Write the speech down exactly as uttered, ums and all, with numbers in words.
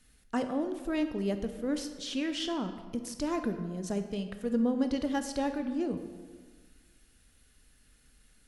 I own frankly at the first sheer shock it staggered me, as I think for the moment it has staggered you.